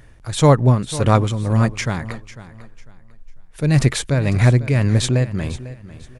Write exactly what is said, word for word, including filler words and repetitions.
I saw at once that I was on the right track. Phonetic spelling had again misled me.